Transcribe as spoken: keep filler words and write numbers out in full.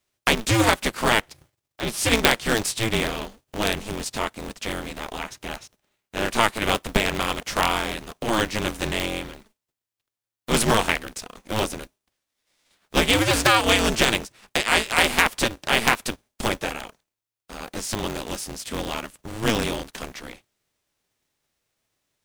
I do have to correct. I was sitting back here in studio when he was talking with Jeremy, that last guest, and they're talking about the band Mama Try and the origin of the name. And it was a Merle Haggard song. It wasn't a like it was just not Waylon Jennings. I, I, I have to I have to point that out uh, as someone that listens to a lot of really old country.